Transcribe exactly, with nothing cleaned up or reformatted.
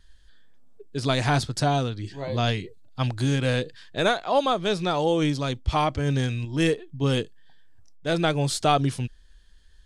it's like hospitality. Right. Like I'm good at, and I, all my events not always like popping and lit, but that's not gonna stop me from